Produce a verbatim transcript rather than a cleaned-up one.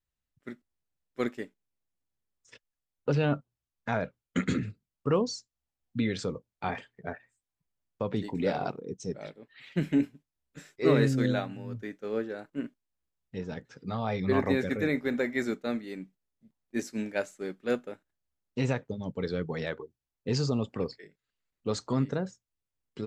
¿Por, por qué? O sea, a ver, pros, vivir solo. A ver, a ver, papi Sí, culiar, claro, etcétera. claro. No, eso y la Em, moto y todo ya. exacto, no, hay uno Pero tienes rompe que tener en récord. cuenta que eso también es un gasto de plata. Exacto, no, por eso ahí voy, ahí voy. Esos son los Ok, pros. Los sí. contras.